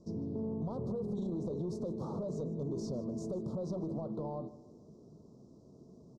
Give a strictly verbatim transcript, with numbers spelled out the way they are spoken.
My prayer for you is that you'll stay present in this sermon. Stay present with what God